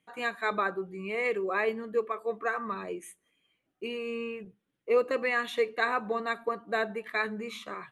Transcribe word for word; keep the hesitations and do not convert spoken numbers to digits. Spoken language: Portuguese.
tinha acabado o dinheiro, aí não deu para comprar mais. E eu também achei que estava bom na quantidade de carne de charque.